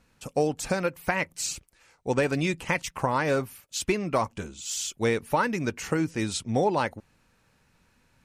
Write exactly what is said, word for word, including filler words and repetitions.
Alternate facts. Well, they're the new catch cry of spin doctors, where finding the truth is more like